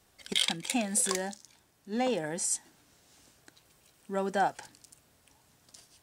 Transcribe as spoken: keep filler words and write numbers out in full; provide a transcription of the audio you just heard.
It contains layers rolled up.